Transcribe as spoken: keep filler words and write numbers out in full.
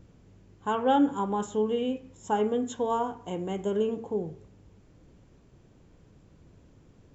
Harun Aminurrashid Simon Chua and Magdalene Khoo